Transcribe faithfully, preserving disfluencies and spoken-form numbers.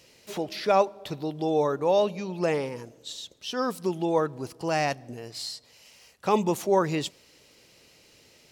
Shout to the Lord, all you lands. Serve the Lord with gladness. Come before his